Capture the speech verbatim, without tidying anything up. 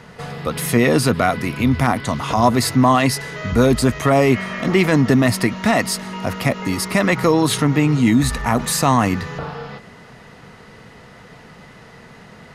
But fears about the impact on harvest mice, birds of prey, and even domestic pets have kept these chemicals from being used outside.